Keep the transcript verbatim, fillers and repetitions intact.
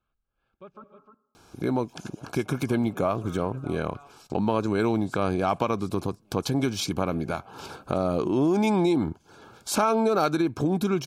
이게 뭐 그렇게, 그렇게 됩니까? 그죠? 예, 엄마가 좀 외로우니까 예, 아빠라도 더, 더, 더 챙겨주시기 바랍니다. 아, 은익님, 사 학년 아들이 봉투를